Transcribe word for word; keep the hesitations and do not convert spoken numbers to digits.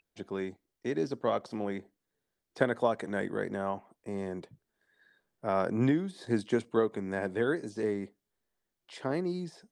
It is approximately ten o'clock at night right now, and uh, news has just broken that there is a Chinese